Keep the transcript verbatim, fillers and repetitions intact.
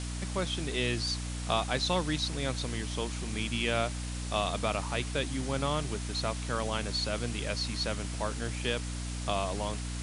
My question is, uh, I saw recently on some of your social media uh, about a hike that you went on with the South Carolina seven, the S C seven partnership, uh, along